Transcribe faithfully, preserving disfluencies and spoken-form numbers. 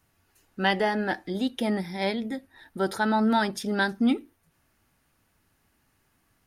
Madame Lichtenheld, votre amendement est-il maintenu ?